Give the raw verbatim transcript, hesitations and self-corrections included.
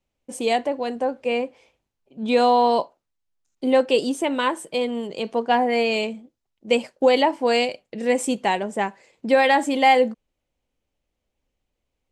decía, te cuento que yo lo que hice más en épocas de, de escuela fue recitar. O sea, yo era así la del